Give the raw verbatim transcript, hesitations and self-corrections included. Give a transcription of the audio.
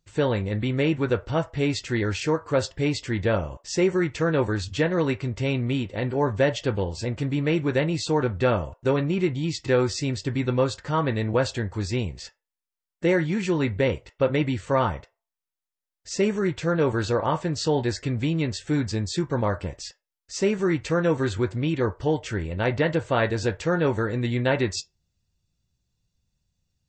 filling and be made with a puff pastry or shortcrust pastry dough. Savory turnovers generally contain meat and or vegetables and can be made with any sort of dough, though a kneaded yeast dough seems to be the most common in Western cuisines. They are usually baked, but may be fried. Savory turnovers are often sold as convenience foods in supermarkets. Savory turnovers with meat or poultry and identified as a turnover in the United States.